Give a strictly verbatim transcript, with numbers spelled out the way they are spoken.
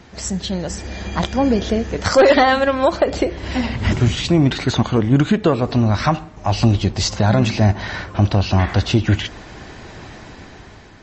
гэсэн чинь бас алдгүй байлээ гэдэг хөөе амар муухай тий. Жүжигчний мэргэжлээс сонхоор ерөөхдөө бол одоо нэг хамт олон гэж яддаг шүү дээ. арван жилийн хамт олон одоо чи жүжиг